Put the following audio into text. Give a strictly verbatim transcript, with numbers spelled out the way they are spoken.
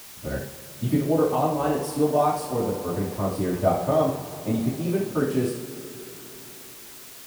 Right. You can order online at Steelbox or the bourbon concierge dot com, and you can even purchase